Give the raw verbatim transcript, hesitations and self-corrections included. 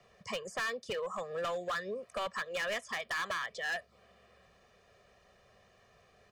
屏山橋紅路搵個朋友一齊打麻雀